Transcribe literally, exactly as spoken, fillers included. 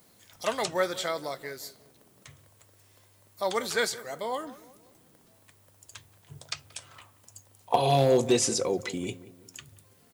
I don't know where the child lock is. Oh, what is this? A grabo arm? Oh, this is O P.